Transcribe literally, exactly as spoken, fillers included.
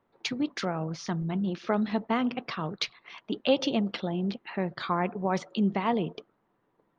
To withdraw some money from her bank account, the A T M claimed her card was invalid.